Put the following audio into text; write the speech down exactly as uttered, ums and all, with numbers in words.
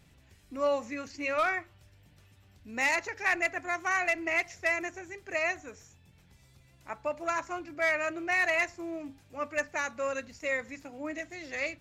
Não ouviu o senhor? Mete a caneta pra valer, mete fé nessas empresas. A população de Uberlândia não merece um, uma prestadora de serviço ruim desse jeito.